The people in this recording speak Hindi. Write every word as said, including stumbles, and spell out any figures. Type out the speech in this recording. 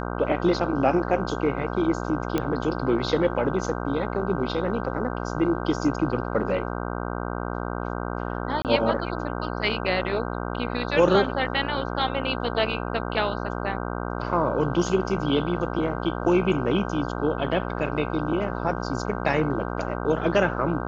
तो एटलीस्ट हम लर्न कर चुके हैं कि इस चीज की हमें जरूरत भविष्य में पड़ भी सकती है, क्योंकि भविष्य का नहीं पता ना किस दिन किस चीज की जरूरत पड़ जाएगी। हाँ, ये बात और तो तुम बिल्कुल सही कह रहे हो कि फ्यूचर और जो अनसर्टेन है उसका हमें नहीं पता कि कब क्या हो सकता है। हाँ, और दूसरी चीज ये भी होती है कि कोई भी नई चीज को अडेप्ट करने के लिए हर चीज में टाइम लगता है, और अगर हम